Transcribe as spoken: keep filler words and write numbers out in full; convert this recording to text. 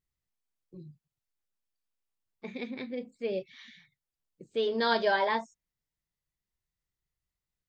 Sí, sí, no, yo a las